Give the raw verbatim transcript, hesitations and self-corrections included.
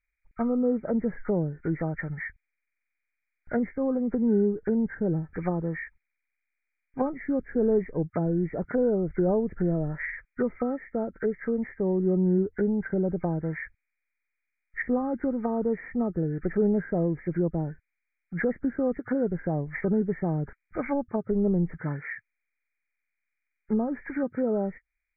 and remove and destroy these items, installing the new in-triller dividers. Once your trillers or bays are clear of the old P O S, your first step is to install your new in-triller dividers. Slide your dividers snugly between the shelves of your bay. Just be sure to clear the shelves on either side before popping them into place. Most of your P O S